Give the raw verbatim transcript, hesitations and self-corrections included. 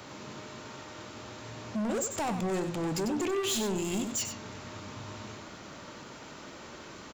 Мы с тобой будем дружить.